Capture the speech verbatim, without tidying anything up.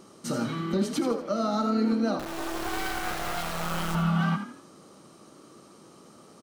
There's two, uh, I don't even know.